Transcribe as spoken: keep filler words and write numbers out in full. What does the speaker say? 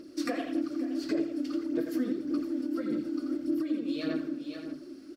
Skype, Skype, the free, free, free, yeah, yeah.